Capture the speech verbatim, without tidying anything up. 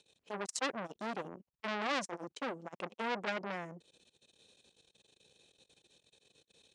He was certainly eating, and noisily too, like an ill-bred man.